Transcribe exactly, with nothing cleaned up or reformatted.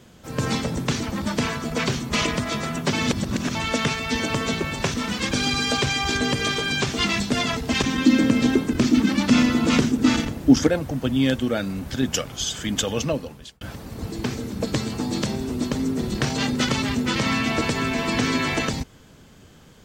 Us farem companyia durant tretze hores, fins a les nou del vespre.